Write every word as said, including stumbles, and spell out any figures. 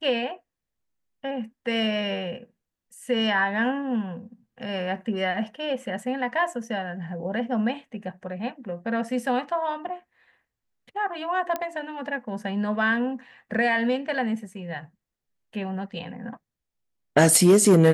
que este, se hagan eh, actividades que se hacen en la casa, o sea, las labores domésticas, por ejemplo. Pero si son estos hombres, claro, ellos van a estar pensando en otra cosa y no van realmente a la necesidad que uno tiene, ¿no? Así es, y en,